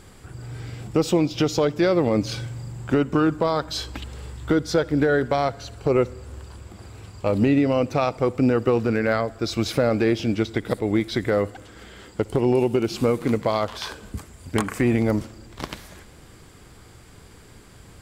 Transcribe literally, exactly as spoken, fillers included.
This one's just like the other ones. Good brood box, good secondary box, put a, a medium on top, hoping they're building it out. This was foundation just a couple weeks ago. I put a little bit of smoke in the box, been feeding them.